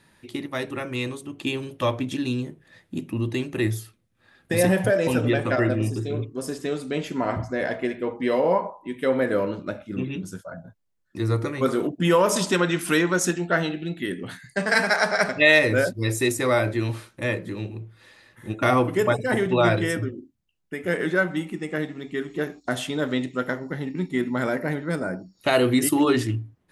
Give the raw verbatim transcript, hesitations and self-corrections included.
que ele vai durar menos do que um top de linha e tudo tem preço. Tem a Você referência do respondia a sua mercado, né? Vocês pergunta, têm, assim. vocês têm os benchmarks, né? Aquele que é o pior e o que é o melhor no- naquilo que Uhum, você faz, né? Por exatamente. exemplo, o pior sistema de freio vai ser de um carrinho de brinquedo, É, né? vai ser, sei lá, de um, é, de um, um carro Porque tem mais carrinho de popular, assim. brinquedo. Tem, ca- eu já vi que tem carrinho de brinquedo que a a China vende pra cá com carrinho de brinquedo, mas lá é carrinho de verdade. Cara, eu vi isso E hoje.